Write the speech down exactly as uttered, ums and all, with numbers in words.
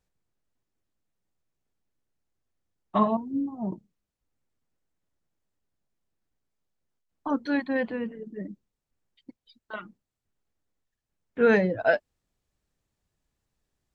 哦哦，对对对对对，嗯，对，呃，